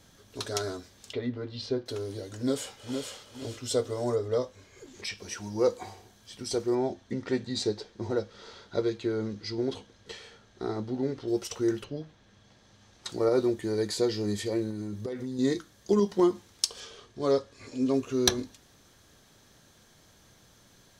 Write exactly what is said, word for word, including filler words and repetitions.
Donc un calibre dix-sept virgule neuf. Donc tout simplement, là, là, je sais pas si on le voit, c'est tout simplement une clé de dix-sept. Voilà, avec, euh, je vous montre, un boulon pour obstruer le trou. Voilà, donc avec ça, je vais faire une balle minier hollow point. Voilà, donc... Euh,